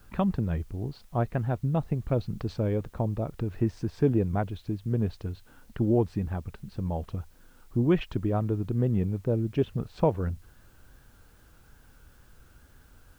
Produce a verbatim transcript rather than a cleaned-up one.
Come to Naples, I can have nothing pleasant to say of the conduct of his Sicilian Majesty's ministers towards the inhabitants of Malta, who wish to be under the dominion of their legitimate sovereign.